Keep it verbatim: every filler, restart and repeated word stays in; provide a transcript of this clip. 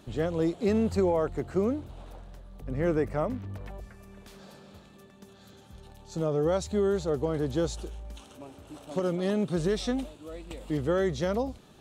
gently into our cocoon, and here they come. So now the rescuers are going to just put them in position, be very gentle,